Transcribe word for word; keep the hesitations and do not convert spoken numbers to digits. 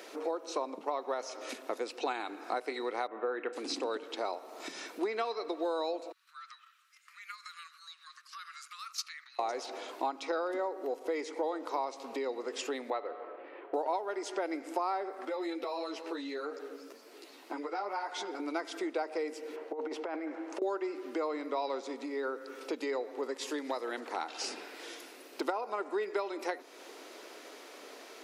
reports on the progress of his plan, I think he would have a very different story to tell. We know that the world, where the, we know that in a world where the climate is not stabilized, Ontario will face growing costs to deal with extreme weather. We're already spending five billion dollars per year, and without action in the next few decades, we'll be spending forty billion dollars a year to deal with extreme weather impacts. Development of green building technology